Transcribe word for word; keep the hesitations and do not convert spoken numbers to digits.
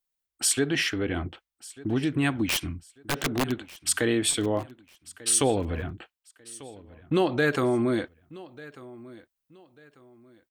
Следующий вариант будет необычным. Это будет, скорее всего, соло-вариант. Но до этого мы